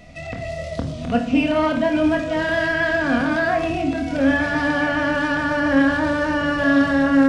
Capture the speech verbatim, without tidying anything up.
बथीरो दन मचाई